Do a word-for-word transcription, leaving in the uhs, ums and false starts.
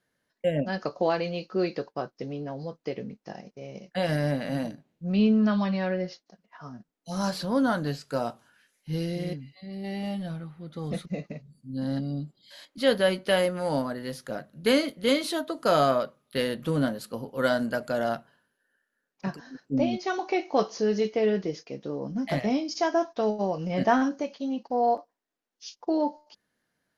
ええ、なんか壊れにくいとかってみんな思ってるみたいで、ええ、ええ。みんなマニュアルでしたね。はああ、そうなんですか。い。うへん。え、なるほど、そうですね。じゃあ大体もうあれですか。で、電車とかってどうなんですか？オランダからあ、北陸に。電車も結構通じてるんですけど、なんかええ、電車だと値段的にこう、飛行機